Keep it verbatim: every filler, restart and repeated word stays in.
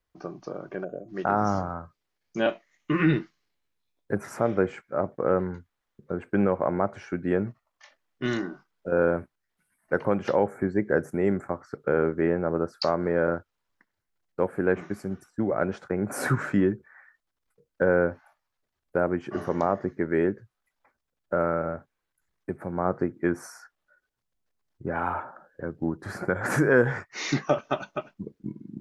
und, und äh, generell Medien. Ah, Ja. interessant, weil ich hab, ähm, also ich bin noch am Mathe studieren. Mm. Äh, da konnte ich auch Physik als Nebenfach äh, wählen, aber das war mir doch vielleicht ein bisschen zu anstrengend, zu viel. Äh, da habe ich Informatik gewählt. Äh, Informatik ist, ja, ja gut. Das, äh,